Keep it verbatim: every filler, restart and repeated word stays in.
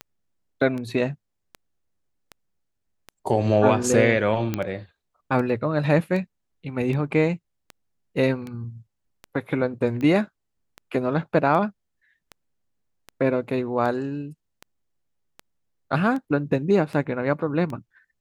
Renuncié. ¿Cómo va a Hablé, ser, hombre? hablé con el jefe y me dijo que, em, pues que lo entendía, que no lo esperaba, pero que igual, ajá, lo entendía, o sea, que no había problema.